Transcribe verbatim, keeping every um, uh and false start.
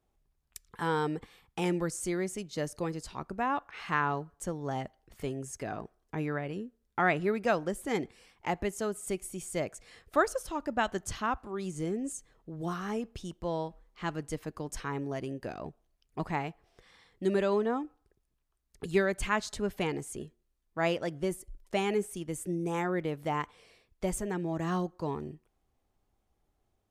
Um, and we're seriously just going to talk about how to let things go. Are you ready? All right, here we go. Listen, episode sixty-six. First, let's talk about the top reasons why people have a difficult time letting go. Okay. Numero uno, you're attached to a fantasy, right? Like this fantasy, this narrative that te has enamorado con.